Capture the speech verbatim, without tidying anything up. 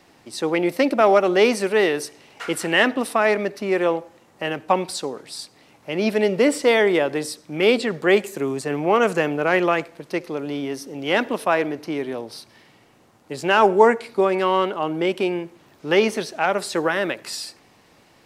So when you think about what a laser is, it's an amplifier material and a pump source. And even in this area, there's major breakthroughs, and one of them that I like particularly is in the amplifier materials. There's now work going on on making lasers out of ceramics.